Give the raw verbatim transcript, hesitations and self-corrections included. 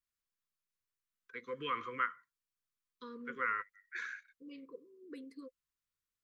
Thế có buồn không bạn? Um, Tức là mình cũng bình thường.